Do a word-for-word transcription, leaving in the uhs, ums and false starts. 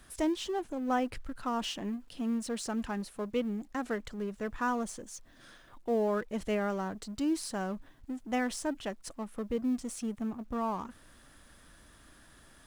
extension of the like precaution, kings are sometimes forbidden ever to leave their palaces, or, if they are allowed to do so, their subjects are forbidden to see them abroad.